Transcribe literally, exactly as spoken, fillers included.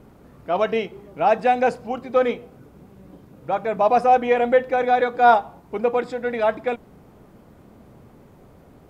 కాబట్టి రాజ్యాంగ స్ఫూర్తితోని doctor Babasaheb BR Ambedkar గారి యొక్క పొందుపరిచినటువంటి ఆర్టికల్